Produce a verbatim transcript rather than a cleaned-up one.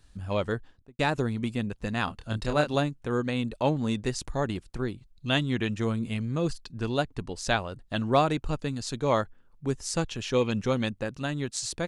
However, the gathering began to thin out, until at length there remained only this party of three, Lanyard enjoying a most delectable salad, and Roddy puffing a cigar with such a show of enjoyment that Lanyard suspected